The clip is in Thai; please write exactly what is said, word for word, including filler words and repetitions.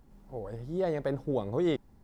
โหเฮียยังเป็นห่วงเขาอีก